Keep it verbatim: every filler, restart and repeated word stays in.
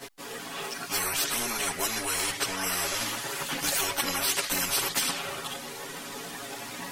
There is only one way to learn with Alchemist Answers.